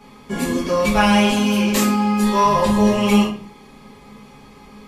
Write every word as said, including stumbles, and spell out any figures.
อยู่ต่อไปก็คง